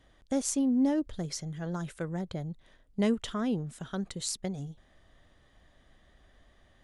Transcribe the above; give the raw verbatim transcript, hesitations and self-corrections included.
There seemed no place in her life for Reddin, no time for Hunter Spinney.